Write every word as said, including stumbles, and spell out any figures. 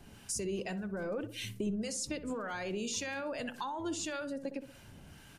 City and the Road, the Misfit Variety Show, and all the shows at the